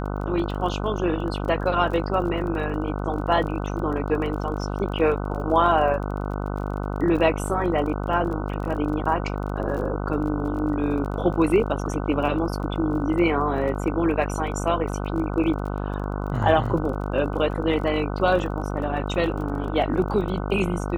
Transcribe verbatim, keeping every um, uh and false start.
Oui, franchement, je, je suis d'accord avec toi, même euh, n'étant pas du tout dans le domaine scientifique. euh, pour moi, euh, le vaccin, il n'allait pas non plus faire des miracles euh, comme on nous le proposait, parce que c'était vraiment ce que tout le monde disait, hein, euh, c'est bon, le vaccin il sort et c'est fini le Covid. Alors que Mhm. bon, euh, pour être honnête avec toi, je pense qu'à l'heure actuelle, on- il y a, le Covid existe